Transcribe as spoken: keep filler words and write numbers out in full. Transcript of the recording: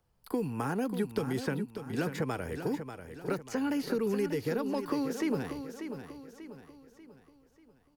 को मानवयुक्त मिशन लक्ष्यमा रहेको र चाँडै सुरु हुने देखेर म खुसी भएँ।